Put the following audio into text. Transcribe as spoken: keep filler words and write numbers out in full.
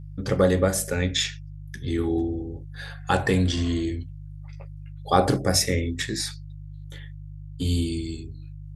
Eu trabalhei bastante. Eu atendi quatro pacientes e